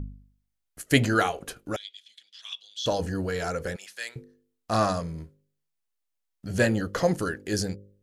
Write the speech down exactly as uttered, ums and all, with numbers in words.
figure out, right? If you can problem solve your way out of anything, um, then your comfort isn't